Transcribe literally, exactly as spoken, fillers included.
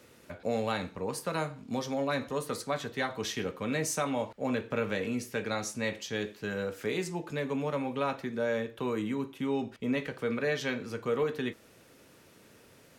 online prostora. Možemo online prostor shvaćati jako široko, ne samo one prve Instagram, Snapchat, Facebook, nego moramo gledati da je to i YouTube i nekakve mreže za koje roditelji